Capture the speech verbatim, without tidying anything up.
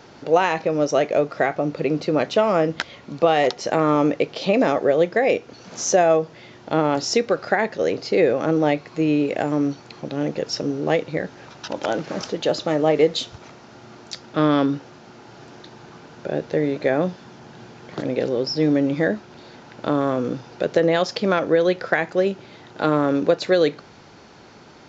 black and was like, oh crap, I'm putting too much on, but um, it came out really great. So uh, super crackly too, unlike the, um, hold on, I get some light here. Hold on, I have to adjust my lightage. Um, but there you go. Trying to get a little zoom in here. Um, but the nails came out really crackly. Um, what's really